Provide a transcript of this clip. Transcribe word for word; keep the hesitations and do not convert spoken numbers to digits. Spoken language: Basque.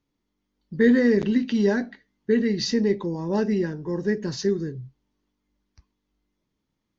Bere erlikiak bere izeneko abadian gordeta zeuden.